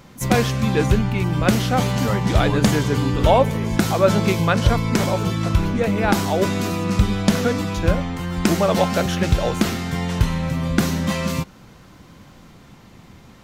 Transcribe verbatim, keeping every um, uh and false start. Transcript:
Zwei Spiele sind gegen Mannschaften, die eine ist sehr, sehr gut drauf, aber sind gegen Mannschaften, die man auf dem Papier her auch besiegen könnte, wo man aber auch ganz schlecht aussieht.